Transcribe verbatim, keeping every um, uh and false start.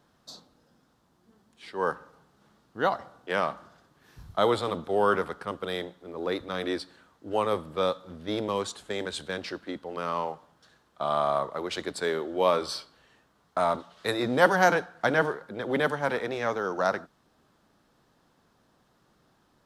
Sure. Really? Yeah. I was on a board of a company in the late nineties, one of the, the most famous venture people now. Uh, I wish I could say it was. Um, and it never had it, I never, we never had any other erratic